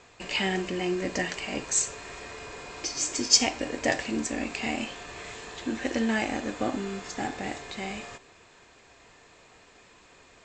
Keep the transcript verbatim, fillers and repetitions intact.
candling the duck eggs, just to check that the ducklings are okay. I'm going to put the light at the bottom of that bit, Jay.